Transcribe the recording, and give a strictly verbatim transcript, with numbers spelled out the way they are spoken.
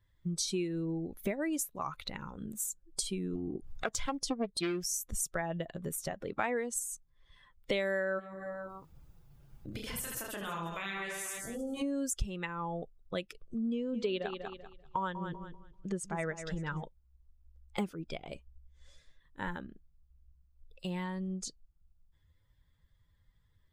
to various lockdowns to attempt to reduce the spread of this deadly virus. There, because it's such a novel virus, news came out, like new data, data on, on this virus, this virus came out every day. Um, and